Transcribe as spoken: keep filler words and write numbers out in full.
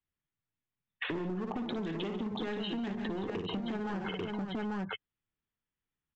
Le nouveau canton de Casinca-Fiumato est entièrement inclus.